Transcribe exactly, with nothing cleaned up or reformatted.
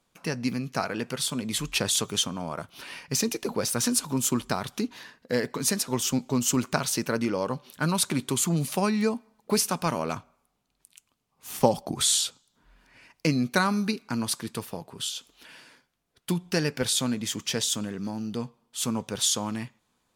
a diventare le persone di successo che sono ora. E sentite questa, senza consultarti, eh, senza cons- consultarsi tra di loro, hanno scritto su un foglio questa parola: focus. Entrambi hanno scritto focus. Tutte le persone di successo nel mondo sono persone